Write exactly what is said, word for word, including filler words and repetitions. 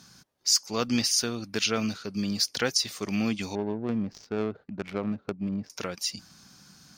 Склад місцевих державних адміністрацій формують голови місцевих державних адміністрацій.